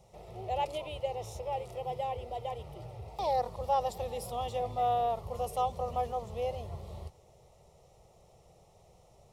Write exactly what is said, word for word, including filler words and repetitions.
Era a minha vida, era chegar e trabalhar e malhar e tudo. É recordar das tradições, é uma recordação para os mais novos verem.